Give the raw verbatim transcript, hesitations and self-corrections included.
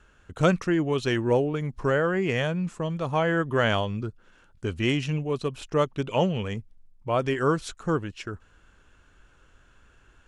The country was a rolling prairie, and from the higher ground the vision was obstructed only by the earth's curvature.